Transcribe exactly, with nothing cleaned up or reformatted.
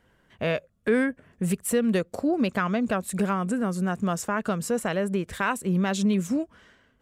Euh, eux, victimes de coups, mais quand même, quand tu grandis dans une atmosphère comme ça, ça laisse des traces. Et imaginez-vous